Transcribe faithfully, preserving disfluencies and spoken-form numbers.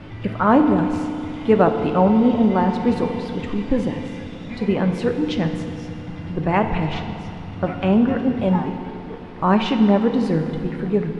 If I thus give up the only and last resource which we possess to the uncertain chances, to the bad passions of anger and envy, I should never deserve to be forgiven.